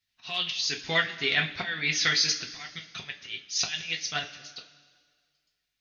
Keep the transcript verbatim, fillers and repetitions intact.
Hodge supported the Empire Resources Department Committee signing its manifesto.